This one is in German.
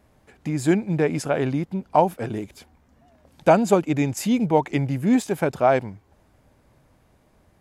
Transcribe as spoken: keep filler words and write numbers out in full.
die Sünden der Israeliten auferlegt. Dann sollt ihr den Ziegenbock in die Wüste vertreiben.